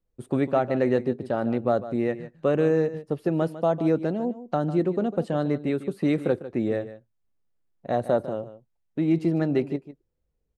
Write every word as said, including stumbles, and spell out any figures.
उसको भी काटने लग जाती है, पहचान नहीं पाती है। पर सबसे मस्त पार्ट ये होता है ना, वो तांजीरो को ना पहचान लेती है, उसको सेफ रखती है। ऐसा था। तो ये चीज मैंने देखी।